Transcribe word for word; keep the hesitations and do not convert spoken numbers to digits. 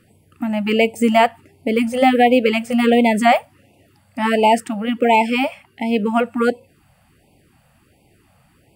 মানে বেলেগ জিলাত বেলেগ জিলাৰ গাড়ী বেলেগ জিলালৈ নাযায় লাষ্ট ধুবুৰীৰ পৰা আহে আহি বহলপুৰত